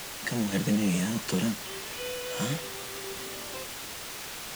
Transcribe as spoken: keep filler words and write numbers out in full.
¿Qué mujer tenía, doctora? ¿Ah?